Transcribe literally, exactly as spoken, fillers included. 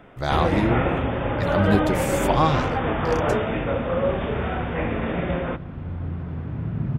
value, and I'm going to define it.